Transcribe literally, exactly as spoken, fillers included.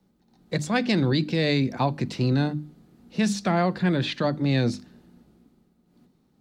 It's like Enrique Alcatina. His style kind of struck me as